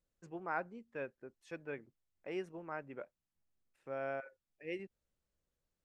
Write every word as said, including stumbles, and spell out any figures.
زبون معدي ت- ت- تشد رجله، اي زبون معدي بقى. فهي دي.